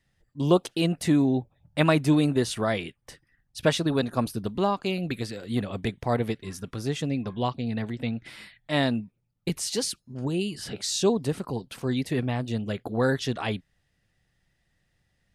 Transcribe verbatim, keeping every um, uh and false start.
look into, am I doing this right? Especially when it comes to the blocking, because uh, you know, a big part of it is the positioning, the blocking, and everything. And it's just ways like so difficult for you to imagine like where should I